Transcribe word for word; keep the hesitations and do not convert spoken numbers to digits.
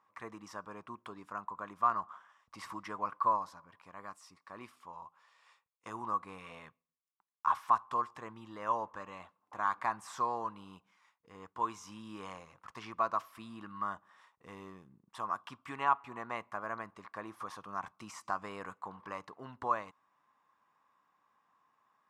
credi di sapere tutto di Franco Califano, ti sfugge qualcosa, perché ragazzi il Califfo è uno che ha fatto oltre mille opere, tra canzoni, eh, poesie, partecipato a film, eh, insomma chi più ne ha più ne metta. Veramente il Califfo è stato un artista vero e completo, un poeta.